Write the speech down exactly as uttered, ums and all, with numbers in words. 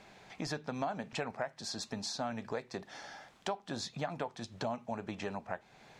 is at the moment general practice has been so neglected. Doctors, young doctors don't want to be general practitioners.